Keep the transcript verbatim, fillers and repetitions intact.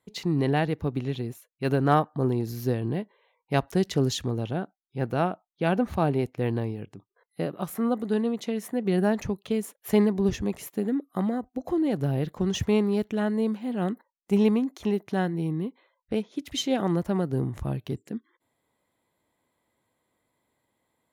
için neler yapabiliriz ya da ne yapmalıyız üzerine yaptığı çalışmalara ya da yardım faaliyetlerine ayırdım. E, aslında bu dönem içerisinde birden çok kez seninle buluşmak istedim ama bu konuya dair konuşmaya niyetlendiğim her an dilimin kilitlendiğini ve hiçbir şey anlatamadığımı fark ettim.